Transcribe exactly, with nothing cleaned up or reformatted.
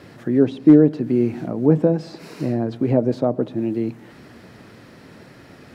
for your Spirit to be uh, with us as we have this opportunity